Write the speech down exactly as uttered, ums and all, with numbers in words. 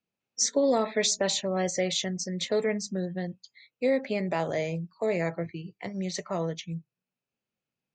The school offers specializations in children's movement, European ballet, choreography, and musicology.